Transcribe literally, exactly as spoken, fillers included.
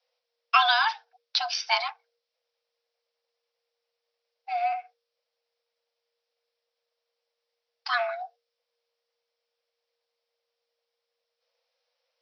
Olur. Çok isterim. Hı hı. Tamam.